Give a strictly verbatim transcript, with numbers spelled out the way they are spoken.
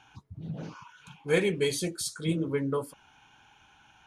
Very basic screen window.